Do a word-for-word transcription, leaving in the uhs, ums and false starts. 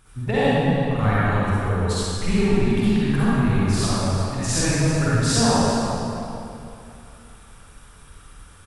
Then, cried one of the girls, Cale will be keeping company with someone and setting up for himself.